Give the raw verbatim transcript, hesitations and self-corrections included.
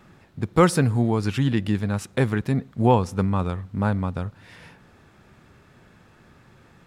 The person who was really giving us everything was the mother, my mother.